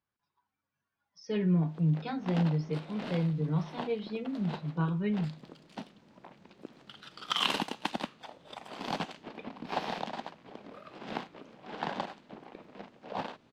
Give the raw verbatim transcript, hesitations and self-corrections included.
Seulement une quinzaine de ces fontaines de l'Ancien Régime nous sont parvenues.